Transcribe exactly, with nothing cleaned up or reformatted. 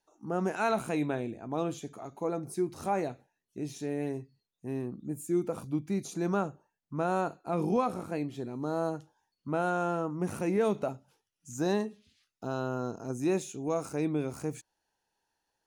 מה מעל החיים האלה? אמרנו שכל המציאות חיה, יש אה, אה, מציאות אחדותית שלמה, מה הרוח החיים שלה, מה, מה מחיה אותה, זה, אה, אז יש רוח חיים מרחף.